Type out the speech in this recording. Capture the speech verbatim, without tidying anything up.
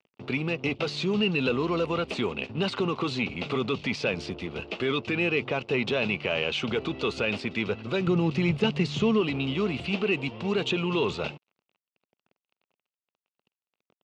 prime e passione nella loro lavorazione. Nascono così i prodotti Sensitive. Per ottenere carta igienica e asciugatutto Sensitive vengono utilizzate solo le migliori fibre di pura cellulosa.